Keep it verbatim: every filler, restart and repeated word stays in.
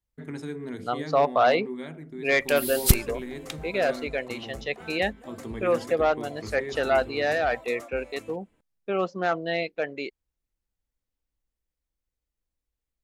con esa tecnología nम्स of como a I un lugar y tú dices greater como, then puedo zero, hacerle esto ठीक है, ऐसी para condition check की है। फिर automatizar उसके ciertos बाद मैंने सेट procesos चला y दिया है आइटरेटर के थ्रू। फिर उसमें हमने कंडी